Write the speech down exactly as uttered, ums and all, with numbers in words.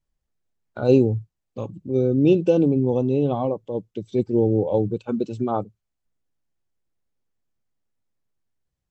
ايوه. طب مين تاني من المغنيين العرب طب تفتكره او بتحب تسمع له؟